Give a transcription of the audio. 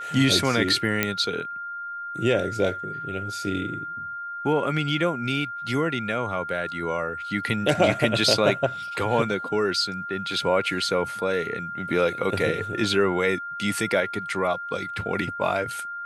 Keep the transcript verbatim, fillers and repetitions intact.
You just Like want to see, experience it. yeah, exactly. You know, see. Well, I mean, you don't need, you already know how bad you are. You can, you can just like go on the course and, and just watch yourself play and be like, okay, is there a way, do you think I could drop like twenty-five?